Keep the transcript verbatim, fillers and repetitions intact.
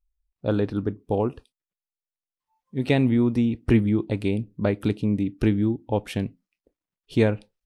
a little bit bold. You can view the preview again by clicking the preview option here